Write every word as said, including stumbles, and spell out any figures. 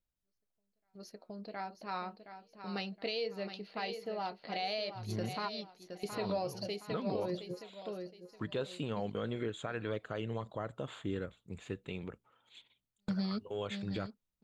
você contratar uma empresa que faz, sei lá, crepe, você Uhum. sabe? E você Não, gosta não, dessas não gosto. coisas. Porque assim, ó, o meu aniversário ele vai cair numa quarta-feira, em setembro. Uhum, No, acho que no dia uhum.